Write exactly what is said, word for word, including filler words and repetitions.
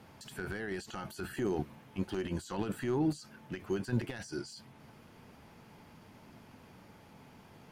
for various types of fuel, including solid fuels, liquids and gases.